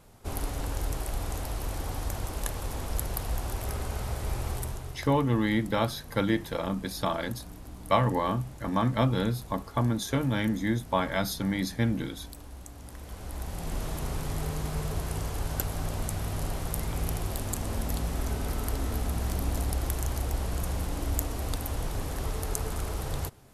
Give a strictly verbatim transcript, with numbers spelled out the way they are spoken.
Chaudhary Das Kalita besides Barua, among others, are common surnames used by Assamese Hindus.